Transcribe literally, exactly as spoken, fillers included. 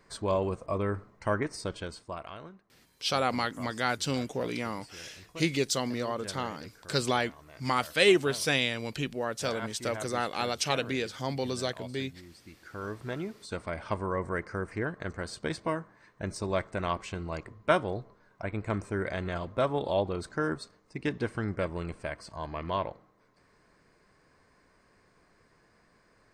well with other targets such as Flat Island. Shout out my, my guy Toon Corleone. He gets on me all the time because, like, my favorite saying when people are telling me stuff, because I, I try to be as humble as I can be. Use the curve menu. So if I hover over a curve here and press spacebar and select an option like bevel, I can come through and now bevel all those curves to get differing beveling effects on my model.